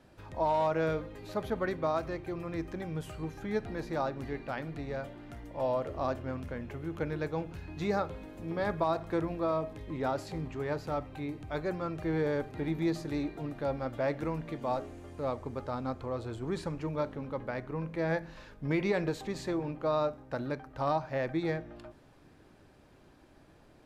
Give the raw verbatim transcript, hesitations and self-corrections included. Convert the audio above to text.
और सबसे बड़ी बात है कि उन्होंने इतनी मसरूफियत में से आज मुझे टाइम दिया और आज मैं उनका इंटरव्यू करने लगा हूँ। जी हाँ, मैं बात करूँगा यासीन जोया साहब की। अगर मैं उनके प्रीवियसली उनका मैं बैकग्राउंड की बात तो आपको बताना थोड़ा सा ज़रूरी समझूंगा कि उनका बैकग्राउंड क्या है। मीडिया इंडस्ट्री से उनका तल्लुक़ था, है भी है।